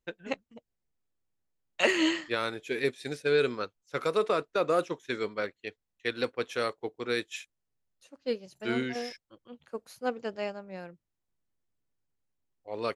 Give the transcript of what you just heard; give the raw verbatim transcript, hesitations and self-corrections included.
Yani çö- hepsini severim ben. Sakatat hatta daha çok seviyorum belki. Kelle paça, kokoreç, Çok ilginç. Ben onların söğüş. ı-ı, kokusuna bile dayanamıyorum. Valla